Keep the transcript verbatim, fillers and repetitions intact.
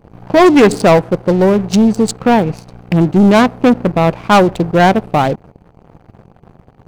Clothe yourself with the Lord Jesus Christ, and do not think about how to gratify